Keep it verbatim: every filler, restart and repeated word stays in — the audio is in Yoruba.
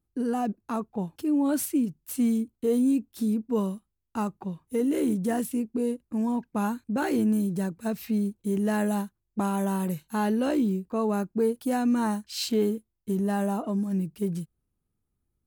la akọ kí wọ́n sì ti eyín kì í bọ akọ. Eléyìí já sí pé wọ́n pa á. Báyìí ni ìjàpá fi ìlara pa ara rẹ̀. Àlọ́ yìí kọ́ wa pé kí a máa ṣe ìlara ọmọnìkejì.